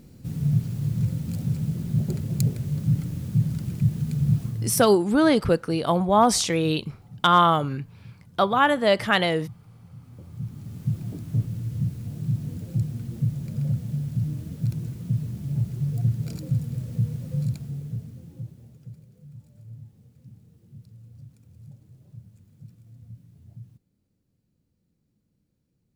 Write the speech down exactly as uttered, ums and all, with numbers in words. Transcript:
So really quickly on Wall Street, um, a lot of the kind of